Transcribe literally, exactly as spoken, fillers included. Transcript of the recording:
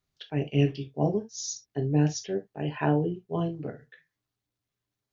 by Andy Wallace and mastered by Howie Weinberg.